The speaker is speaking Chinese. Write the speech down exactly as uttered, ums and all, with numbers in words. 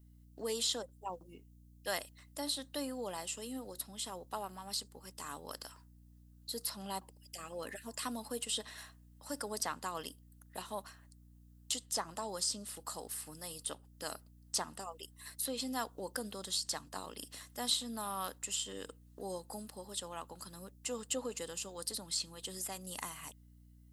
威慑教育。对，但是对于我来说，因为我从小我爸爸妈妈是不会打我的，是从来不会打我，然后他们会就是会跟我讲道理，然后就讲到我心服口服那一种的讲道理，所以现在我更多的是讲道理，但是呢，就是我公婆或者我老公可能会就就会觉得说我这种行为就是在溺爱孩子。